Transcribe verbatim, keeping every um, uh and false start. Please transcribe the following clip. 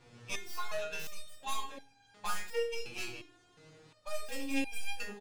inside of the sheep's clothing by taking heed. By taking heed